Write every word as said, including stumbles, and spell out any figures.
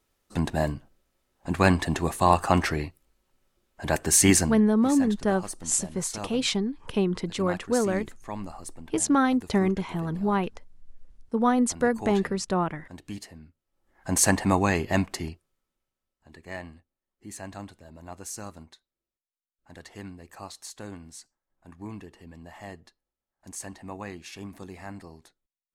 and men, and went into a far country. And at the season, when the moment of sophistication came to George Willard, his mind turned to Helen White, the Winesburg banker's daughter, and beat him, and sent him away empty. And again he sent unto them another servant, and at him they cast stones, and wounded him in the head, and sent him away shamefully handled.